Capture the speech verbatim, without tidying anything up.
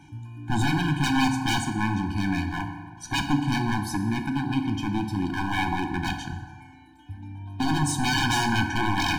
Preserving the K-wave's classic range in K-radio, sculpted K-wave significantly contribute to the overall weight reduction. Even smaller diameter